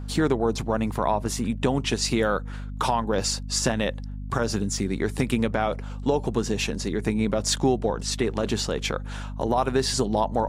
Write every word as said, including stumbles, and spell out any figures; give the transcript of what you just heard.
hear the words running for office, that you don't just hear Congress, Senate, presidency, that you're thinking about local positions, that you're thinking about school board, state legislature. A lot of this is a lot more